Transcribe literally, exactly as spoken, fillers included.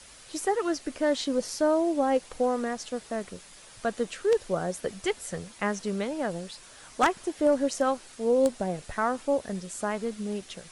She said it was because she was so like poor Master Frederick, but the truth was that Dixon, as do many others, liked to feel herself ruled by a powerful and decided nature.